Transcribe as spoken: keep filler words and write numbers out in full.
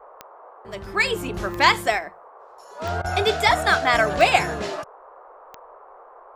The crazy professor! And it does not matter where!